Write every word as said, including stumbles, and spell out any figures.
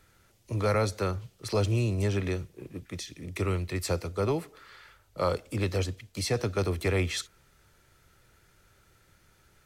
гораздо сложнее, нежели быть героем тридцатых годов или даже пятидесятых годов героического.